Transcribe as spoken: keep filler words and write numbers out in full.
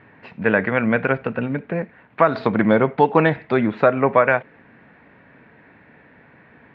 de la que el metro es totalmente falso. Primero, poco honesto y usarlo para